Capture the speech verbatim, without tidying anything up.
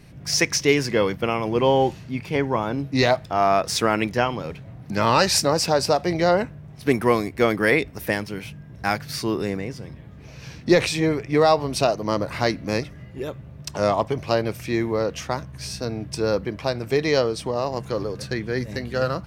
six days ago, we've been on a little U K run. Yeah. Uh, surrounding Download. Nice, nice. How's that been going? It's been growing, going great. The fans are absolutely amazing. Yeah, because you, your album's out at the moment, Hate Me. Yep. Uh, I've been playing a few uh, tracks and uh, been playing the video as well. I've got a little T V Thank thing you. going on.